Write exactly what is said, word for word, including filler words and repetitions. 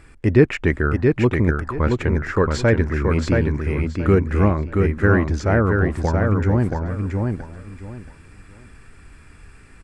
A ditch digger, a ditch looking digger, at the question short-sightedly, short-sightedly may deem good drunk, good, very desirable form of enjoyment.